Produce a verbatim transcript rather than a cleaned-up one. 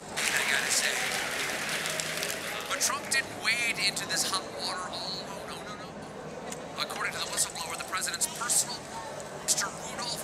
I gotta say. But Trump didn't wade into this hot water all alone. No, no, no. According to the whistleblower, the president's personal Mister Rudolph